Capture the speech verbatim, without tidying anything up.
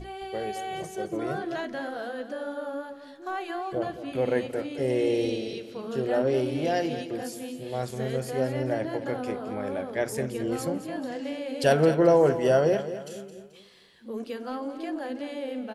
Pues, ¿todo bien? Co- Correcto. Eh, yo la veía y pues más o menos iban en la época que como de la cárcel y eso. Ya luego la volví a ver